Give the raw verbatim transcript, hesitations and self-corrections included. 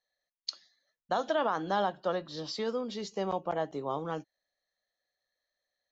D'altra banda, l'actualització d'un sistema operatiu a un altre